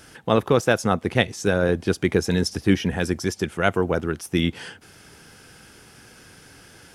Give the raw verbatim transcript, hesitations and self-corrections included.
Well, of course, that's not the case. Uh, just because an institution has existed forever, whether it's the